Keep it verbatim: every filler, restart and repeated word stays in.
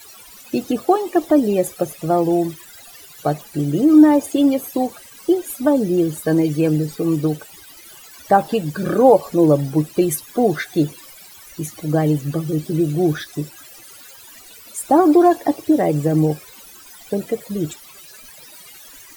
и тихонько полез по стволу. Подпилил на осине сук, и свалился на землю сундук. Так и грохнуло, будто из пушки. Испугались в болоте лягушки. Стал дурак отпирать замок, только ключ